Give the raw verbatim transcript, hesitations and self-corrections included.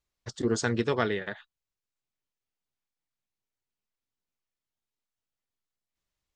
jurusan gitu kali ya.